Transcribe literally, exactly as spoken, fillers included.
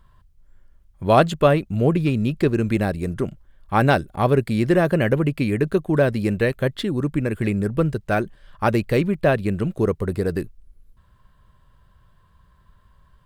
வாஜ்பாய் மோடியை நீக்க விரும்பினார் என்றும், ஆனால் அவருக்கு எதிராக நடவடிக்கை எடுக்கக்கூடாது என்ற கட்சி உறுப்பினர்களின் நிர்பந்தத்தால் அதை கைவிட்டார் என்றும் கூறப்படுகிறது.